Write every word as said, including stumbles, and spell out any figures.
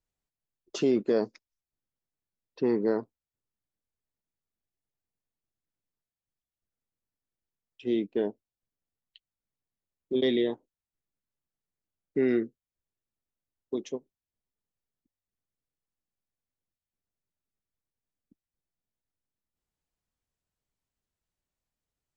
ठीक है। ठीक है। ठीक है। ले लिया। हम्म। पूछो।